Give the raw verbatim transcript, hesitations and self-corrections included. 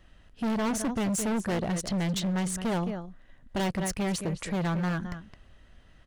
He had also been so good as to mention my skill, but I could scarcely trade on that.